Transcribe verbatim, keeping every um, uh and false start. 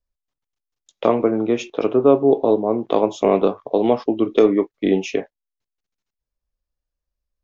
Таң беленгәч торды да бу, алманы тагын санады, алма шул дүртәү юк көенчә.